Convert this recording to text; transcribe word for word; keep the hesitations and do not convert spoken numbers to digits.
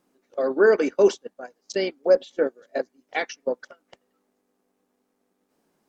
are rarely hosted by the same web server as the actual content.